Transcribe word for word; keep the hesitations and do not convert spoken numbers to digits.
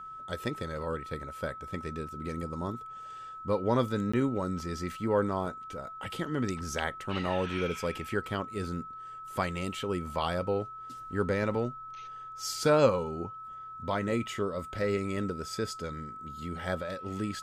I think they may have already taken effect. I think they did at the beginning of the month. But one of the new ones is if you are not, uh, I can't remember the exact terminology, but it's like if your account isn't financially viable, you're bannable. So, by nature of paying into the system, you have at least